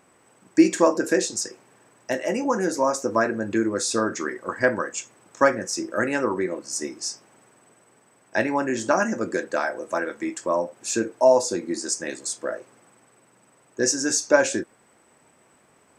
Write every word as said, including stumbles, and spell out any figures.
B twelve deficiency. And anyone who's lost the vitamin due to a surgery or hemorrhage, pregnancy, or any other renal disease. Anyone who does not have a good diet with vitamin B twelve should also use this nasal spray. This is especially